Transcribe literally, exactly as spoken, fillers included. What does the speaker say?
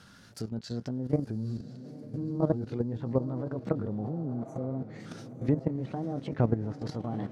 To znaczy, że tam jest więcej, może tyle nieszablonowego programu, co więcej myślenia o ciekawych zastosowaniach.